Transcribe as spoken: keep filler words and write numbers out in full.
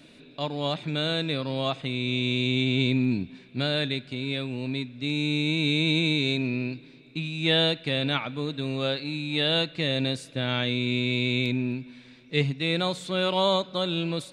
الرحمن الرحيم مالك يوم الدين إياك نعبد وإياك نستعين اهدنا الصراط المستقيم